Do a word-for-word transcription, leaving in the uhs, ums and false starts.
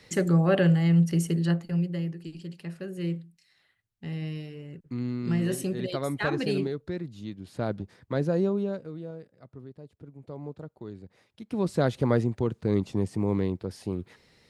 agora, né, não sei se ele já tem uma ideia do que que ele quer fazer. Eh, Hum, mas ele, assim, para ele ele tava me se parecendo abrir. meio perdido, sabe? Mas aí eu ia, eu ia aproveitar e te perguntar uma outra coisa. O que que você acha que é mais importante nesse momento, assim?